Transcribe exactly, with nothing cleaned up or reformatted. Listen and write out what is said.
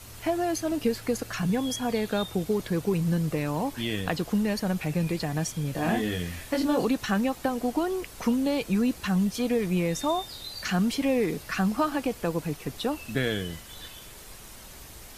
해외에서는 계속해서 감염 사례가 보고되고 있는데요. 예. 아직 국내에서는 발견되지 않았습니다. 예. 하지만 우리 방역당국은 국내 유입 방지를 위해서 감시를 강화하겠다고 밝혔죠. 네.